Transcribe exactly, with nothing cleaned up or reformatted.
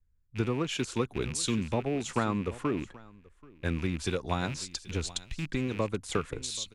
The delicious liquid soon bubbles round the fruit and leaves it at last just peeping above its surface.